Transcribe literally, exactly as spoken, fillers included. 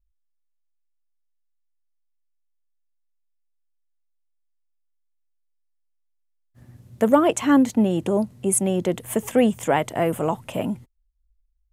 The right-hand needle is needed for three-thread overlocking.